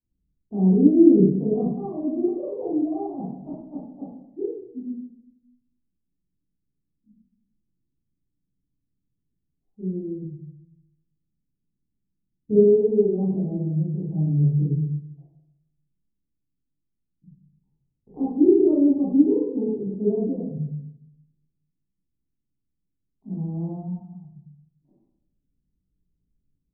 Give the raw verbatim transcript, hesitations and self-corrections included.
Ahí, pero ¡ah, de pura casualidad! Sí, sí, hace años, muchos años, sí. ¿Así tú no habías nacido? ¿Tú, qué edad tienes? Ah,